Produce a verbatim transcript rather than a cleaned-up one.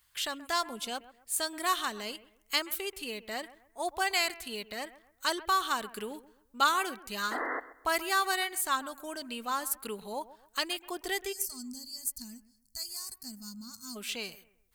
ક્ષમતા મુજબ સંગ્રહાલય, એમ્ફીથિયેટર, ઓપન એર થિયેટર, અલ્પાહારગૃહ, બાળ ઉદ્યાન, પર્યાવરણ સાનુકૂળ નિવાસગૃહો અને કુદરતી સૌંદર્ય સ્થળ તૈયાર કરવામાં આવશે.